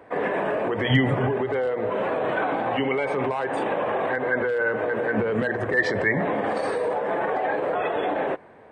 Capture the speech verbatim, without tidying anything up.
with the U, with the luminescent light and and the and, and the magnification thing.